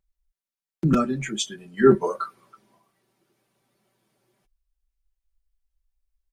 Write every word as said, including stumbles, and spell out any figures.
I'm not interested in your book.